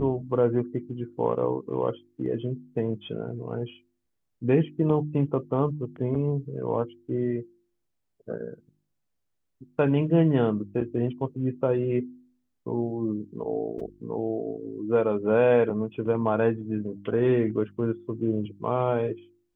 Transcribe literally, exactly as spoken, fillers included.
o Brasil fique de fora, eu, eu acho que a gente sente, né? Mas desde que não sinta tanto, assim, eu acho que é, não está nem ganhando. Se, se a gente conseguir sair no, no, no zero a zero, não tiver maré de desemprego, as coisas subirem demais,